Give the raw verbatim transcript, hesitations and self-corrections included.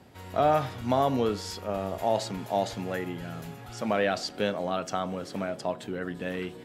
Uh, Mom was uh, awesome, awesome lady. Um, somebody I spent a lot of time with, somebody I talked to every day.